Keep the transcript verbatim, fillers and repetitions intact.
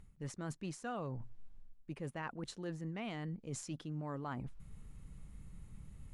This must be so, because that which lives in man is seeking more life.